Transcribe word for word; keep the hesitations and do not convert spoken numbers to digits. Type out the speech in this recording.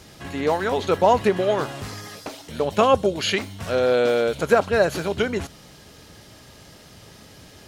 Les Orioles de Baltimore l'ont embauché, euh, c'est-à-dire après la saison deux mille.